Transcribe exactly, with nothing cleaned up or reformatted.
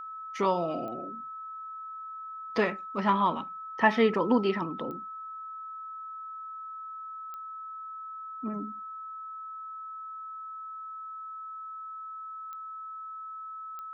种，对，我想好了，它是一种陆地上的动物。嗯，